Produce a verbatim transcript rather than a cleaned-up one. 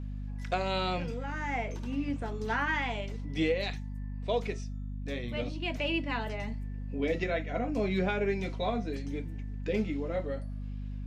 Um. A lot. You use a lot. Yeah. Focus. There you Where go. Where did you get baby powder? Where did I? I don't know. You had it in your closet, your thingy, whatever.